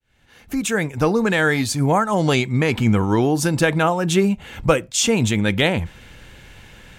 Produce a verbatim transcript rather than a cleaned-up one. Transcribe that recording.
Featuring the luminaries who aren't only making the rules in technology, but changing the game.